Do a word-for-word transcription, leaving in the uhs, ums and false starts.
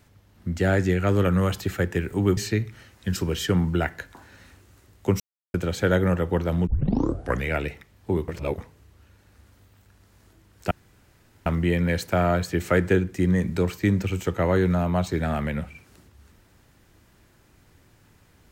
Ya ha llegado la nueva Street Fighter V S en su versión Black, con su parte trasera que nos recuerda mucho a Panigale V cortado. También esta Street Fighter tiene doscientos ocho caballos nada más y nada menos.